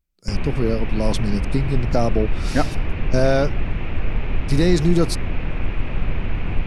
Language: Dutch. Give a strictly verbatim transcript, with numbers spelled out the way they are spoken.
Uh, toch weer op de last minute kink in de kabel. Ja. Uh, het idee is nu dat